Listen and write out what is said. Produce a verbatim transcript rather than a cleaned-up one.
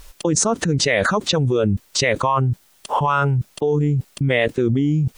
Ôi xót thương trẻ khóc trong vườn, trẻ con, hoang, ôi, mẹ từ bi,